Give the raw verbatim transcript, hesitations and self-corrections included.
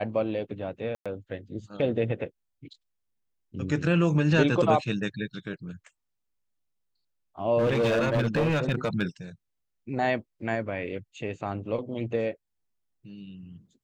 Bat ball लेके जाते हैं फ्रेंड्स, हाँ, खेल देखे थे। तो हम्म, कितने लोग मिल जाते हैं बिल्कुल तुम्हें आप। खेलने के लिए क्रिकेट में? और पूरे ग्यारह मेरे मिलते हैं या दोस्त फिर भी- कब मिलते हैं? नए नए भाई छह सात लोग मिलते हैं। हम्म।